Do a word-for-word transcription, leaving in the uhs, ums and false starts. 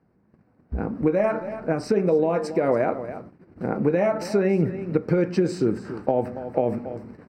Um, without uh, seeing the lights go out, uh, without seeing the purchase of, of, of